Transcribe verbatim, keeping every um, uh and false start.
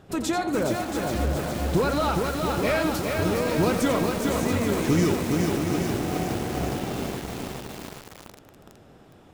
Agenda to Orlov and Artyom. To you, to you, to you.